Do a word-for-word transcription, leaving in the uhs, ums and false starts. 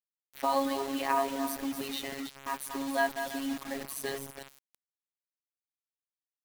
Following the album's completion, Haskell left King Crimson.